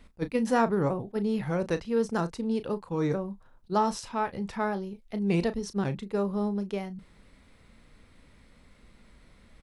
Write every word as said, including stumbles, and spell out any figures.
But Genzaburo, when he heard that he was not to meet O Koyo, lost heart entirely and made up his mind to go home again.